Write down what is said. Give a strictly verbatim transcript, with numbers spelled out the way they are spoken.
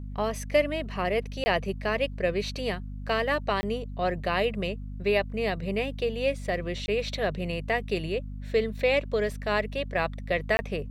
Oscar में भारत की आधिकारिक प्रविष्टियाँ काला पानी और गाइड में वे अपने अभिनय के लिए सर्वश्रेष्ठ अभिनेता के लिए फिल्मफेयर पुरस्कार के प्राप्तकर्ता थे।